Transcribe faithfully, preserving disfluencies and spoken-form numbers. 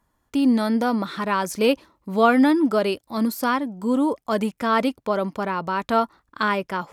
ती नन्द महाराजले वर्णन गरेअनुसार गुरु अधिकारिक परम्पराबाट आएका